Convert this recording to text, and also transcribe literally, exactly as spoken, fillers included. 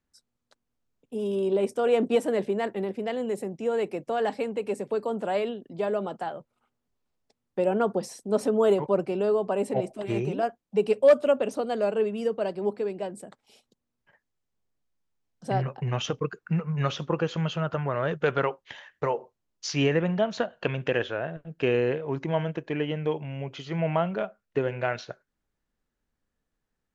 y la historia empieza en el final, en el final en el sentido de que toda la gente que se fue contra él ya lo ha matado. Pero no, pues no se muere, porque luego aparece okay. la historia de que, lo ha, de que otra persona lo ha revivido para que busque venganza. O sea, no, no, sé por qué, no, no sé por qué eso me suena tan bueno, ¿eh? Pero, pero si es de venganza, que me interesa, ¿eh? Que últimamente estoy leyendo muchísimo manga de venganza.